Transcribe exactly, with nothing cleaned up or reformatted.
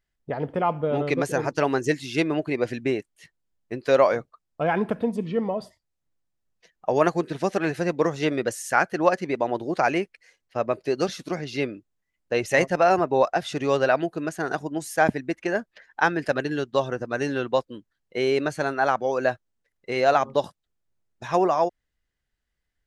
يعني بتلعب ممكن رياضات مثلا حتى ايه؟ لو ما نزلتش الجيم ممكن يبقى في البيت. انت ايه رايك؟ اه يعني انت بتنزل جيم اصلا؟ او انا كنت الفتره اللي فاتت بروح جيم، بس ساعات الوقت بيبقى مضغوط عليك فما بتقدرش تروح الجيم. طيب اه. ساعتها بقى ما بوقفش رياضه، لا ممكن مثلا اخد نص ساعه في البيت كده، اعمل تمارين للظهر، تمارين للبطن، إيه مثلا العب عقله، إيه العب ضغط، بحاول اعوض.